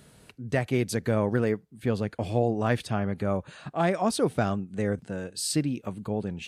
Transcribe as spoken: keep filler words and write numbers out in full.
decades ago, really feels like a whole lifetime ago. I also found there the City of Golden